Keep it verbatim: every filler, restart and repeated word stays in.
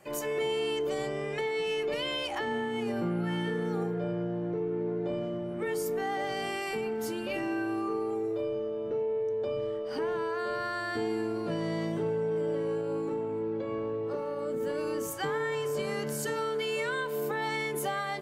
to me, then maybe I will respect you. I will. All those lies you told